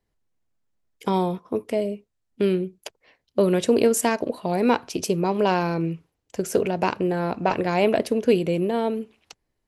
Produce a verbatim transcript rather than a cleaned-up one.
Ờ, ok. Ừ. Ừ, nói chung yêu xa cũng khó em ạ. Chị chỉ mong là thực sự là bạn à, bạn gái em đã chung thủy đến